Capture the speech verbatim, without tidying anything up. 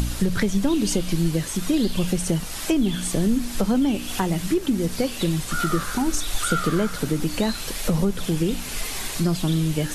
Le président de cette université, le professeur Emerson, remet à la bibliothèque de l'Institut de France cette lettre de Descartes retrouvée dans son université.